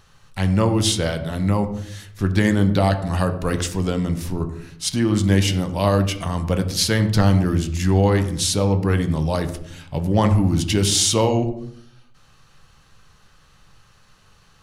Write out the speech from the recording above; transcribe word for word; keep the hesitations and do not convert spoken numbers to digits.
I know it's sad. I know for Dana and Doc, my heart breaks for them and for Steelers Nation at large. Um, but at the same time, there is joy in celebrating the life of one who was just so